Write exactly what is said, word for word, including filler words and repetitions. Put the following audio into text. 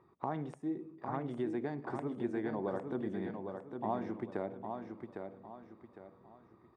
Hangisi hangi gezegen kızıl gezegen olarak da bilinir? A. Jüpiter, A. Jüpiter, A. Jüpiter, A. Jüpiter.